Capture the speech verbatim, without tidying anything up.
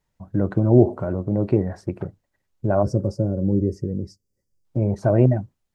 lo que uno busca, lo que uno quiere, así que la vas a pasar muy bien si venís. Eh, Sabrina,